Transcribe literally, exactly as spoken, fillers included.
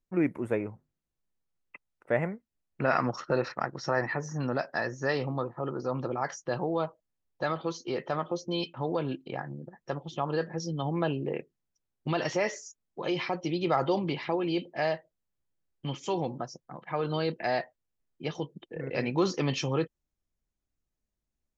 يبقوا زيهم. فاهم؟ لا مختلف معاك بصراحه، يعني حاسس انه لا، ازاي هم بيحاولوا يبقوا ده؟ بالعكس، ده هو تامر حسني تامر حسني هو ال... يعني تامر حسني وعمرو دياب بحس ان هم ال... هم الاساس، واي حد بيجي بعدهم بيحاول يبقى نصهم مثلا، او بيحاول ان هو يبقى ياخد يعني مم. جزء من شهرته.